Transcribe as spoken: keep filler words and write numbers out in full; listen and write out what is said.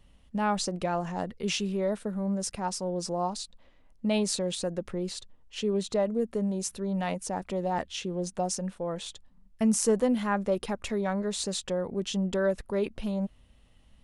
"Now," said Galahad, "is she here for whom this castle was lost?" "Nay, sir," said the priest, "she was dead within these three nights after that she was thus enforced. And sithen have they kept her younger sister, which endureth great pain."